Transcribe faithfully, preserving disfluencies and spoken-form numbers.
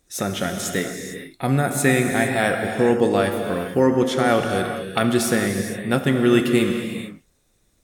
Sunshine State. I'm not saying I had a horrible life or a horrible childhood. I'm just saying nothing really came